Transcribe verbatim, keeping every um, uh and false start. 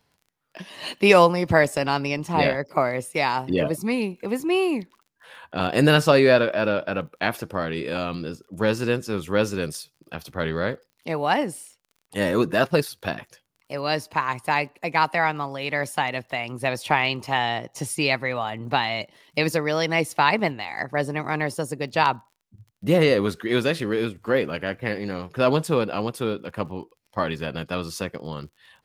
The only person on the entire yeah. course. Yeah, yeah, it was me. It was me. Uh, and then I saw you at a at a at a after party. Um, residence. It was residence after party, right? It was. Yeah, it was, that place was packed. It was packed. I, I got there on the later side of things. I was trying to to see everyone, but it was a really nice vibe in there. Resident Runners does a good job. Yeah, yeah, it was. It was actually it was great. Like I can't, you know, because I went to a I went to a, a couple parties that night. That was the second one.